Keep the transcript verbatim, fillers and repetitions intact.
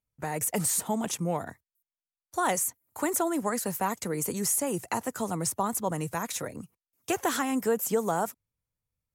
bags, and so much more. Plus, Quince only works with factories that use safe, ethical, and responsible manufacturing. Get the high-end goods you'll love